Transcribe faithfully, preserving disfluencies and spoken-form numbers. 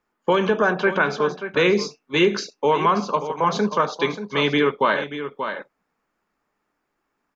For interplanetary transfers, days, weeks, or months of constant thrusting may be required.